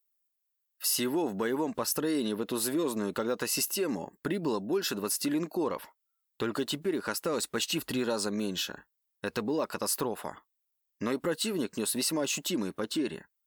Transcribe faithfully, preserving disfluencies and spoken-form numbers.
Всего в боевом построении в эту звездную когда-то систему прибыло больше двадцати линкоров. Только теперь их осталось почти в три раза меньше. Это была катастрофа. Но и противник нес весьма ощутимые потери.